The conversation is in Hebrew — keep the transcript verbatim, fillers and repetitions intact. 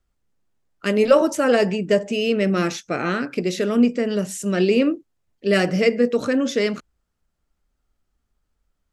אני לא רוצה להגיד דתיים הם ההשפעה, כדי שלא ניתן לסמלים להדהד בתוכנו שהם